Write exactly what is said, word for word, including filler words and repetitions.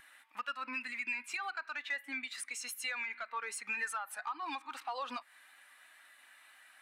Вот это вот миндалевидное тело, которое часть лимбической системы и которое сигнализация, оно в мозгу расположено